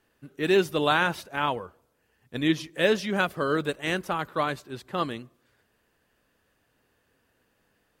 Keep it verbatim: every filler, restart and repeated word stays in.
It is the last hour. And as you have heard that Antichrist is coming,